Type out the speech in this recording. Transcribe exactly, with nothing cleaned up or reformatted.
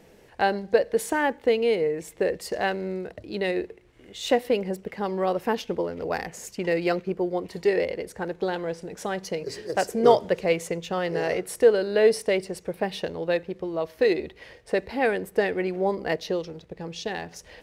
Um, but the sad thing is that, um, you know, chefing has become rather fashionable in the West. You know, young people want to do it. It's kind of glamorous and exciting. It's, it's, That's not the case in China. Yeah. It's still a low status profession, although people love food. So parents don't really want their children to become chefs.